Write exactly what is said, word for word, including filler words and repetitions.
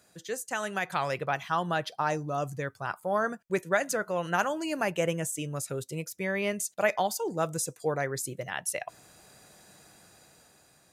was just telling my colleague about how much I love their platform. With Red Circle, not only am I getting a seamless hosting experience, but I also love the support I receive in ad sales.